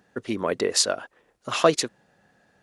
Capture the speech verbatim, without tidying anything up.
Repeat, my dear sir, the height of